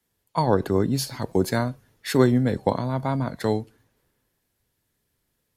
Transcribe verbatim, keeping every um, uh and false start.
奥尔德伊斯塔国家是位于美国阿拉巴马州